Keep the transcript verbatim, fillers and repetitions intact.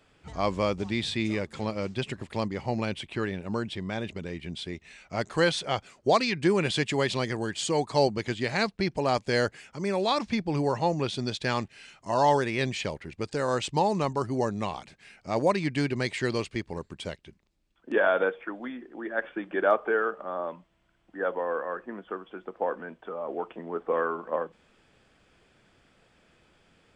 of uh, the D C uh, uh, District of Columbia Homeland Security and Emergency Management Agency. Uh, Chris, uh, what do you do in a situation like that where it's so cold? Because you have people out there. I mean, a lot of people who are homeless in this town are already in shelters, but there are a small number who are not. Uh, what do you do to make sure those people are protected? Yeah, that's true. We we actually get out there. Um, we have our, our Human Services Department uh, working with our, our